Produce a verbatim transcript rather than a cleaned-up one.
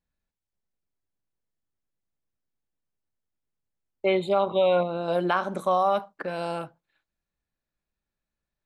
C'est genre euh, l'hard rock. euh,